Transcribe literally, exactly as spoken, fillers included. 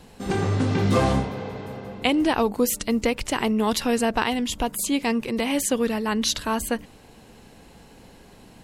Ende August entdeckte ein Nordhäuser bei einem Spaziergang in der Hesseröder Landstraße